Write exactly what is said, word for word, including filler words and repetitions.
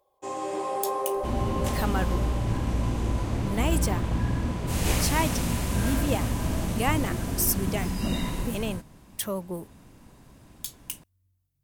Kamaru, Niger, Chad, Libya, Ghana, Sudan, Benin, Togo.